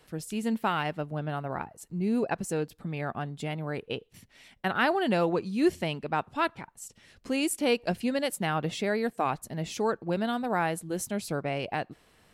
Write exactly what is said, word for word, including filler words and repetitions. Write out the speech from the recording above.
for season five of Women on the Rise. New episodes premiere on January eighth. And I want to know what you think about the podcast. Please take a few minutes now to share your thoughts in a short Women on the Rise listener survey at